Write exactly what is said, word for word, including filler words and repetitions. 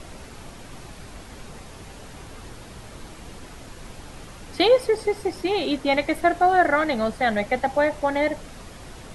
Sí, sí, sí, sí, sí, y tiene que ser todo de running, o sea, no es que te puedes poner